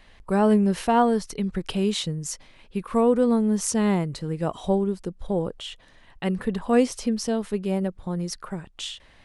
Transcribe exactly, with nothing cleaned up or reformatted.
Growling the foulest imprecations, he crawled along the sand till he got hold of the porch, and could hoist himself again upon his crutch.